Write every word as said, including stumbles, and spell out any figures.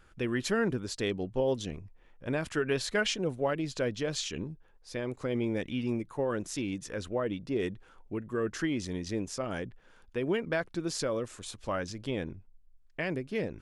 They return to the stable bulging, and after a discussion of Whitey's digestion, Sam claiming that eating the core and seeds, as Whitey did, would grow trees in his inside, they went back to the cellar for supplies again, and again.